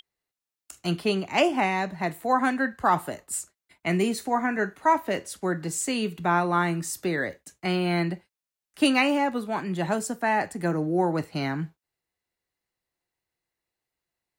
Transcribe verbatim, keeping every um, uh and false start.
And King Ahab had four hundred prophets. And these four hundred prophets were deceived by a lying spirit. And King Ahab was wanting Jehoshaphat to go to war with him.